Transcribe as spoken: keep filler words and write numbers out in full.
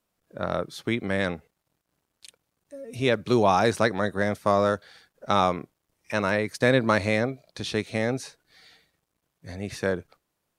Uh, sweet man. He had blue eyes like my grandfather. Um, and I extended my hand to shake hands. And he said,